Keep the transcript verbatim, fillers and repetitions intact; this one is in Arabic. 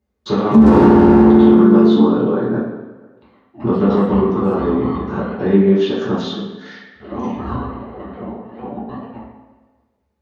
بصراحة مقسومة أذواق يعني. لو دخل دور كده هي... هيجي يفشخ نفسه.